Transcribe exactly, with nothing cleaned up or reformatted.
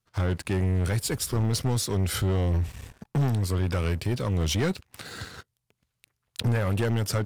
halt gegen Rechtsextremismus und für Solidarität engagiert. Naja, und die haben jetzt halt